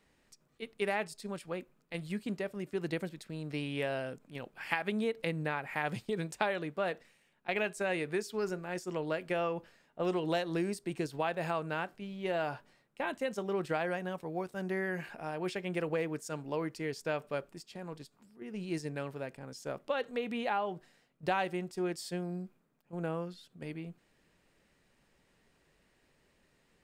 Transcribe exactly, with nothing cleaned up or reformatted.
it, it adds too much weight. And you can definitely feel the difference between the, uh, you know, having it and not having it entirely. But I got to tell you, this was a nice little let go, a little let loose, because why the hell not? The uh, content's a little dry right now for War Thunder. Uh, I wish I can get away with some lower tier stuff, but this channel just really isn't known for that kind of stuff. But maybe I'll dive into it soon. Who knows? Maybe.